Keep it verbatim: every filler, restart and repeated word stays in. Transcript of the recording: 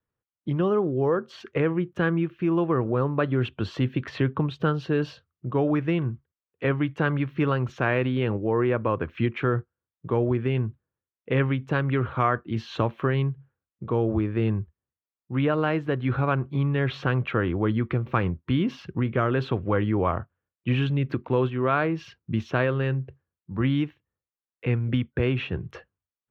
In other words, every time you feel overwhelmed by your specific circumstances, go within. Every time you feel anxiety and worry about the future, go within. Every time your heart is suffering, go within. Realize that you have an inner sanctuary where you can find peace regardless of where you are. You just need to close your eyes, be silent, breathe, and be patient.